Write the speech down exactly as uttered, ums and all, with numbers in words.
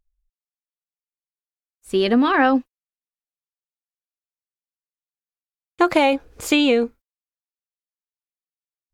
See you tomorrow. Okay, see you.